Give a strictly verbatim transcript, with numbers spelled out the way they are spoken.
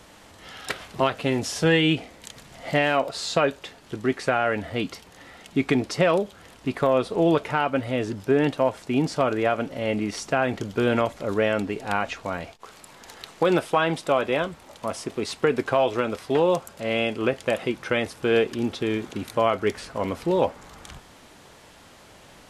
I can see how soaked the bricks are in heat. You can tell because all the carbon has burnt off the inside of the oven and is starting to burn off around the archway. When the flames die down, I simply spread the coals around the floor and let that heat transfer into the fire bricks on the floor.